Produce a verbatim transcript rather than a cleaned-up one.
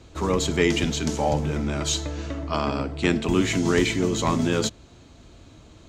Corrosive agents involved in this. Uh, again, dilution ratios on this